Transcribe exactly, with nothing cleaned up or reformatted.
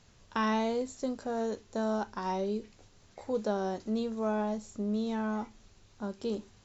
I think that I could never smile again.